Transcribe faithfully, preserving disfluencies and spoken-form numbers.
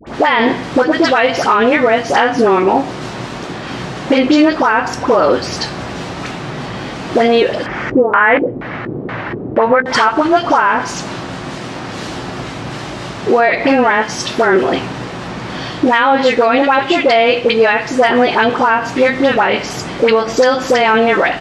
Then, put the device on your wrist as normal, pinching the clasp closed. Then you slide over the top of the clasp where it can rest firmly. Now, as you're going about your day, if you accidentally unclasp your device, it will still stay on your wrist.